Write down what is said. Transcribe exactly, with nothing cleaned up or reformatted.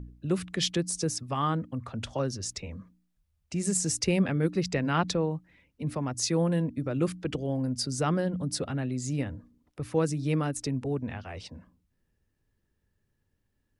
luftgestütztes Warn- und Kontrollsystem. Dieses System ermöglicht der NATO, Informationen über Luftbedrohungen zu sammeln und zu analysieren, bevor sie jemals den Boden erreichen.